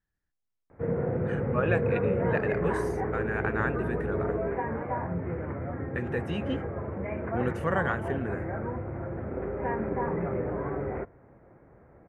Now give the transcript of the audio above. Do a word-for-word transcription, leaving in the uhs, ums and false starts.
بقول لك ايه، لا لا بص، انا انا عندي فكره بقى. انت تيجي ونتفرج على الفيلم ده.